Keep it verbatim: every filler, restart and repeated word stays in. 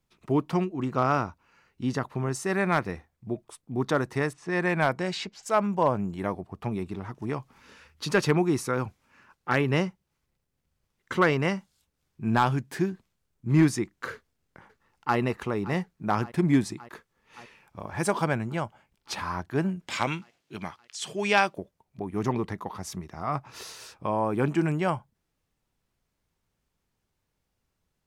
보통 우리가 이 작품을 세레나데, 모, 모차르트의 세레나데 십삼 번이라고 보통 얘기를 하고요. 진짜 제목이 있어요. 아이네 클라인의 나흐트 뮤직. 아이네 클라인의 나흐트 뮤직. 어, 해석하면은요, 작은 밤 음악, 소야곡, 뭐 요 정도 될 것 같습니다. 어, 연주는요,